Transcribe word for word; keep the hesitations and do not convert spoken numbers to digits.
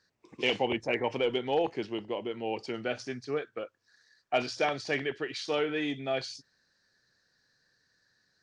it'll probably take off a little bit more because we've got a bit more to invest into it. But as it stands, taking it pretty slowly, nice.